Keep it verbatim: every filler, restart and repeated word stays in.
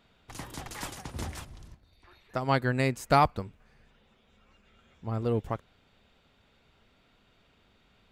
Thought my grenade stopped him. My little proc.